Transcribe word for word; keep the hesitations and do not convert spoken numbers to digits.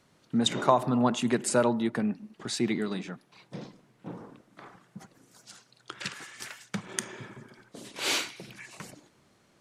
Mister Kaufman, once you get settled, you can proceed at your leisure.